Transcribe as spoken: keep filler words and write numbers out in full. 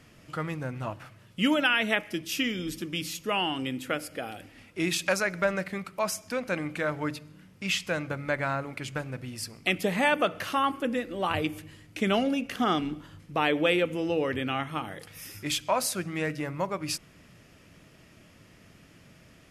minden nap. You and I have to choose to be strong and trust God. És ezekben nekünk azt döntenünk kell, hogy Istenben megállunk és benne bízunk. And to have a confident life can only come by way of the Lord in our hearts. És az, hogy mi egy ilyen magabiztos